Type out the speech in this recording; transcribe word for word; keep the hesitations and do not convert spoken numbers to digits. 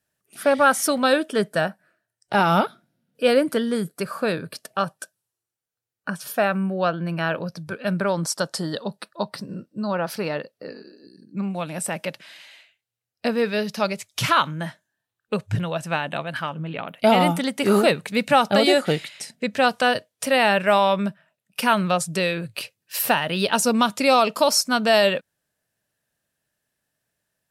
Får jag bara zooma ut lite? Ja. Är det inte lite sjukt att, att fem målningar och en bronsstaty och, och några fler eh, målningar säkert överhuvudtaget kan uppnå ett värde av en halv miljard? Ja, är det inte lite jo. sjukt? Vi pratar ja, ju sjukt. Vi pratar träram, canvasduk, färg, alltså materialkostnader.